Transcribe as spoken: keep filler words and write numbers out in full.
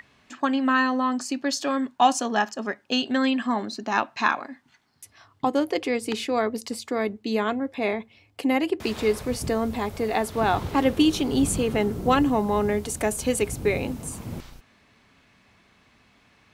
twenty mile long superstorm also left over eight million homes without power. Although the Jersey Shore was destroyed beyond repair, Connecticut beaches were still impacted as well. At a beach in East Haven, one homeowner discussed his experience.